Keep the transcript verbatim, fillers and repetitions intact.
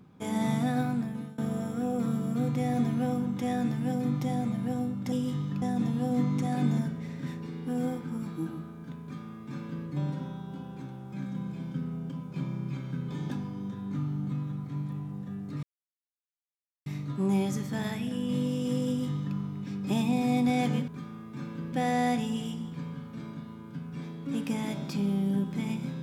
Down the road, down the road, down the road, down the road, down the road, down the road. There's a fight in everybody. They got to pay.